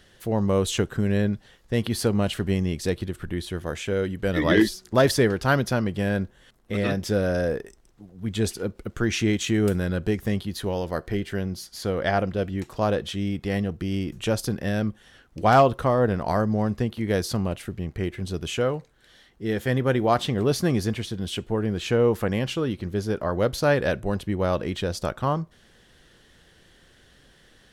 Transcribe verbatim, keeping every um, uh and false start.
foremost, Shokunin, thank you so much for being the executive producer of our show. You've been a life, lifesaver time and time again. And uh, we just appreciate you. And then a big thank you to all of our patrons. So Adam W., Claudette G., Daniel B., Justin M., Wildcard, and Armorn. Thank you guys so much for being patrons of the show. If anybody watching or listening is interested in supporting the show financially, you can visit our website at born to be wild h s dot com.